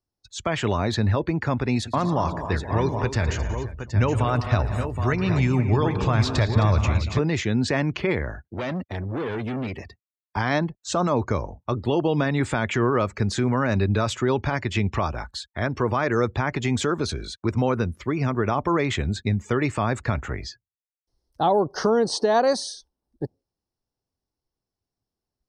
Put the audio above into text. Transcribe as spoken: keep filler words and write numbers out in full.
Specialize in helping companies unlock their growth potential. Novant Health, bringing you world-class technologies, clinicians, and care when and where you need it. And Sunoco, a global manufacturer of consumer and industrial packaging products and provider of packaging services with more than three hundred operations in thirty-five countries. Our current status?